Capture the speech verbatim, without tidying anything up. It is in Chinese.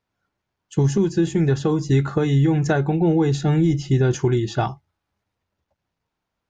主数资讯的收集可以用在公共卫生议题的处理上。